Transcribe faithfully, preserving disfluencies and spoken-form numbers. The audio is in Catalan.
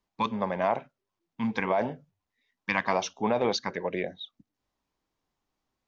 pot nomenar un treball per a cadascuna de les categories.